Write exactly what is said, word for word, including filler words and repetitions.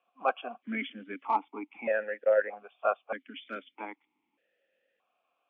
much information as they possibly can regarding the suspect or suspects.